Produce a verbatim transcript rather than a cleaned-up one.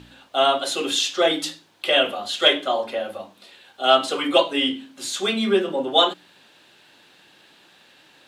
um, a sort of straight kherva, straight tal kherva. Um, so we've got the, the swingy rhythm on the one,